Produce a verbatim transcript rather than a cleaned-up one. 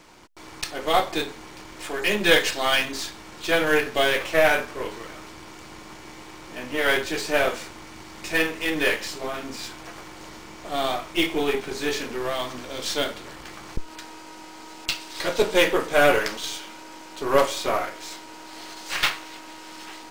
I've opted for index lines generated by a C A D program. And here I just have ten index lines uh, equally positioned around the center. Cut the paper patterns to rough size.